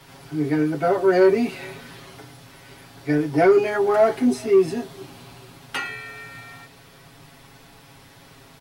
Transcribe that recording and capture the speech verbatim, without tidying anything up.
We got it about ready. Got it down there where I can seize it.